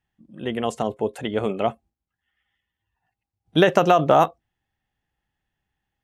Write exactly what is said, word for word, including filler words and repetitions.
ligger någonstans på trehundra. Lätt att ladda.